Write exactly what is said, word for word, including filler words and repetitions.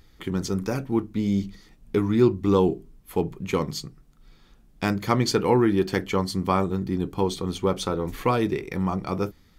documents, and that would be a real blow for Johnson. And Cummings had already attacked Johnson violently in a post on his website on Friday, among other